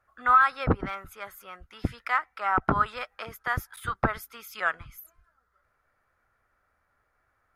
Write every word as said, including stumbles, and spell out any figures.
No hay evidencia científica que apoye estas supersticiones.